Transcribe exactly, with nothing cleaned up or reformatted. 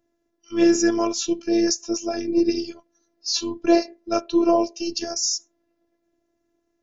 Meze malsupre estas la enirejo, supre la turo altiĝas.